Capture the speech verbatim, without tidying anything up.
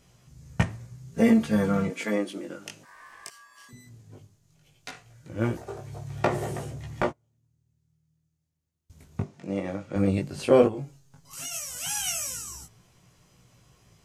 Then turn on your transmitter. Alright. Now, when we hit the throttle,